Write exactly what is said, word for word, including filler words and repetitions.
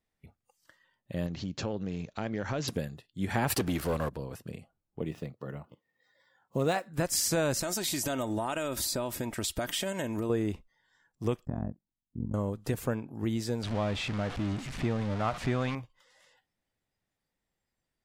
And he told me, I'm your husband. You have to be vulnerable with me. What do you think, Berto? Well, that that's uh, sounds like she's done a lot of self-introspection and really looked at, you know, different reasons why she might be feeling or not feeling.